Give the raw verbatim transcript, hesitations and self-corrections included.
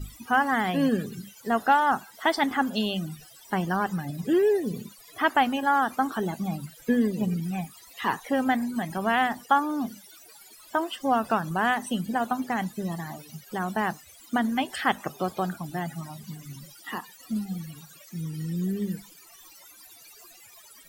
เพราะอะไรแล้วก็ถ้าฉันทำเองไปรอดไหมถ้าไปไม่รอดต้องคอลแลบไงอย่างนี้ไงค่ะคือมันเหมือนกับว่าต้องต้องชัวร์ก่อนว่าสิ่งที่เราต้องการคืออะไรแล้วแบบมันไม่ขัดกับตัวตนของแบรนด์ของเราเองค่ะอืม